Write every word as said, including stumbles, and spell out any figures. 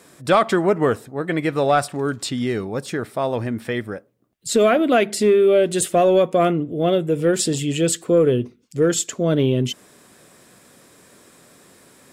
Doctor Woodworth, we're going to give the last word to you. What's your follow him favorite? So I would like to uh, just follow up on one of the verses you just quoted, verse twenty. And